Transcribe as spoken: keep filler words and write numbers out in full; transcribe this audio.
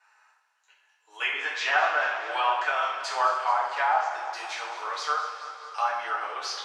Ladies and gentlemen, welcome to our podcast, The Digital Grocer. I'm your host,